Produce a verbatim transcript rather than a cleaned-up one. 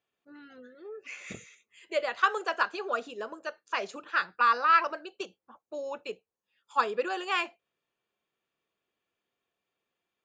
อืม เดี๋ยว ๆ ถ้ามึงจะจัดที่หัวหิน แล้วมึงจะใส่ชุดหางปลาลาก แล้วมันไม่ติด ป ปูติดหอยไปด้วยหรือไง?